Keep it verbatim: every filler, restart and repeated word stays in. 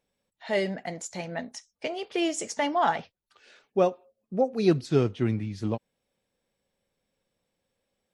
home entertainment. Can you please explain why? Well, what we observed during these